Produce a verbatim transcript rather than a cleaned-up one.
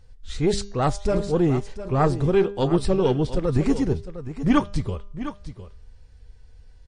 শেষ ক্লাসটার পরে ক্লাস ঘরের অগোছালো অবস্থাটা দেখেছিলেন? বিরক্তিকর বিরক্তিকর